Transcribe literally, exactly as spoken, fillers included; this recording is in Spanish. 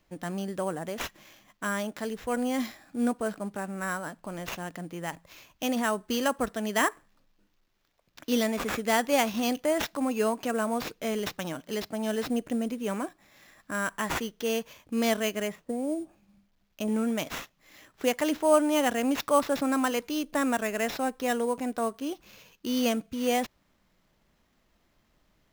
mil dólares. Uh, en California no puedes comprar nada con esa cantidad. Anyhow, vi la oportunidad y la necesidad de agentes como yo que hablamos el español. El español es mi primer idioma, uh, así que me regresé en un mes. Fui a California, agarré mis cosas, una maletita, me regreso aquí a Louisville, Kentucky y empiezo